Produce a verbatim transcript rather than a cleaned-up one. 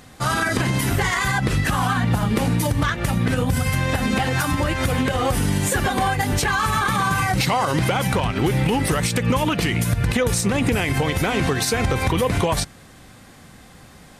Sabcon, bangong pumakabloom, tanggal amoy kulog sa bango ng Charm. Charm Fabcon with Bloom Fresh technology kills ninety-nine point nine percent of kulog cause